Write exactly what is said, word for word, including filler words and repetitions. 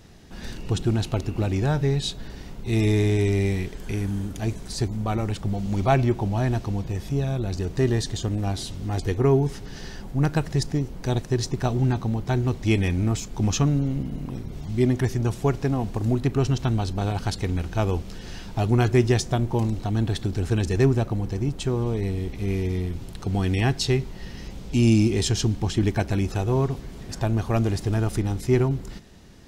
pues tiene unas particularidades, eh, eh, hay valores como muy value, como A E N A, como te decía, las de hoteles, que son las más de growth. Una característica, característica una como tal no tienen, no, como son, vienen creciendo fuerte, no, por múltiplos no están más bajas que el mercado. Algunas de ellas están con también reestructuraciones de deuda, como te he dicho, eh, eh, como N H, y eso es un posible catalizador. Están mejorando el escenario financiero.